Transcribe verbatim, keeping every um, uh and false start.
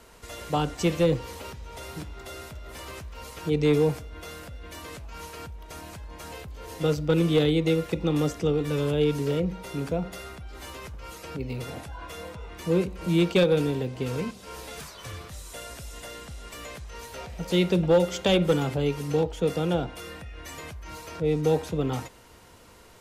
बातचीत है। ये देखो बस बन गया। ये देखो कितना मस्त लग लग रहा है ये डिज़ाइन इनका। ये देखो वो ये क्या करने लग गया भाई। अच्छा ये तो बॉक्स टाइप बना था, एक बॉक्स होता ना, तो ये बॉक्स बना।